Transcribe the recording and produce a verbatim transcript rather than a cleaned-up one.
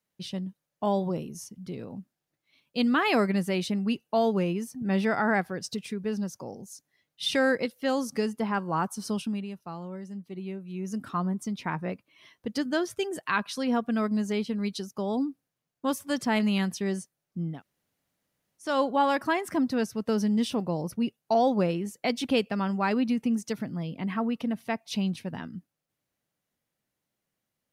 always do. In my organization, we always measure our efforts to true business goals. Sure, it feels good to have lots of social media followers and video views and comments and traffic, but do those things actually help an organization reach its goal? Most of the time, the answer is no. So while our clients come to us with those initial goals, we always educate them on why we do things differently and how we can affect change for them.